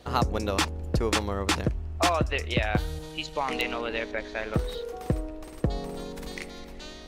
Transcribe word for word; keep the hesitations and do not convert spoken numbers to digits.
Hop window. Two of them are over there. Oh, there, yeah. He spawned in over there, Pex. I lost.